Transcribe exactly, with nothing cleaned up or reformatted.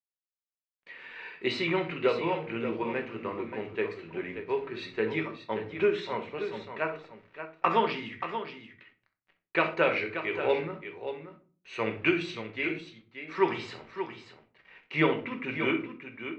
Essayons tout d'abord de nous remettre dans le contexte de l'époque, c'est-à-dire en deux cent soixante-quatre avant Jésus-Christ. Carthage et Rome sont deux cités florissantes, qui ont toutes deux